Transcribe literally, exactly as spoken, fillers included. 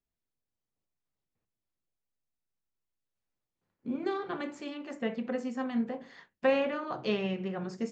No, no me exigen que esté aquí precisamente, pero eh, digamos que